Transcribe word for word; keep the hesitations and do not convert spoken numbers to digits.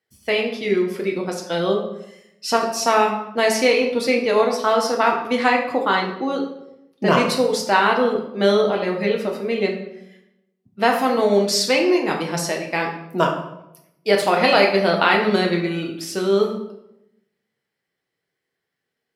Thank you, fordi du har skrevet. Så, så når jeg siger en procent i otteogtredive, så var, vi har ikke kunne regne ud, da Nej. vi to startede med at lave Helle for familien, hvad for nogle svingninger vi har sat i gang. Nej. Jeg tror heller ikke, vi havde regnet med, at vi ville sidde